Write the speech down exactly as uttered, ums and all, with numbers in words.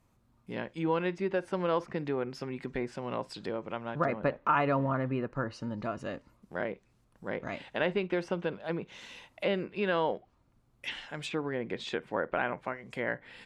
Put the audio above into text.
Yeah, you want to do that, someone else can do it, and someone you can pay someone else to do it, but I'm not right, doing it. Right, but I don't want to be the person that does it. Right, right. Right. And I think there's something, I mean, and, you know, I'm sure we're going to get shit for it, but I don't fucking care.